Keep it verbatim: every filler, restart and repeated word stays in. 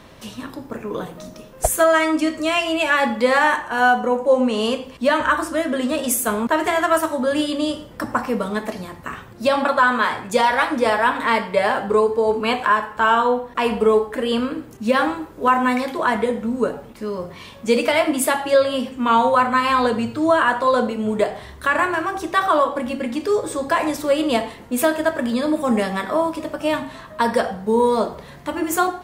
Kayaknya aku perlu lagi deh. Selanjutnya ini ada uh, brow pomade yang aku sebenarnya belinya iseng, tapi ternyata pas aku beli ini kepake banget ternyata. Yang pertama, jarang-jarang ada brow pomade atau eyebrow cream yang warnanya tuh ada dua. Tuh. Jadi kalian bisa pilih mau warna yang lebih tua atau lebih muda. Karena memang kita kalau pergi-pergi tuh suka nyesuaiin ya. Misal kita perginya tuh mau kondangan, oh kita pakai yang agak bold. Tapi misal